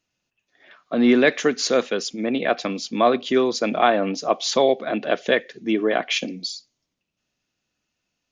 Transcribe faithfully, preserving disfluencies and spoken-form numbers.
On the electrode surface, many atoms, molecules and ions absorb and affect the reactions.